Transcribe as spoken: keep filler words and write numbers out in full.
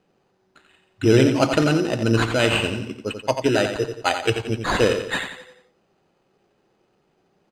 During Ottoman administration, it was populated by ethnic Serbs.